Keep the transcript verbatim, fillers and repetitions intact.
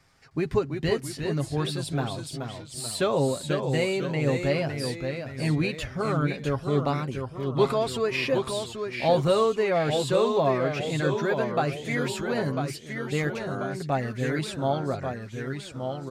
We put we bits put, we in the horses' in the mouths, mouths so, so that they so may they obey, us, obey us, and we turn and we their whole body. Their whole Look, body. Also ships. Look also at ships. Although they are Although so large are and are driven by fierce winds, they are turned by a very small rudder.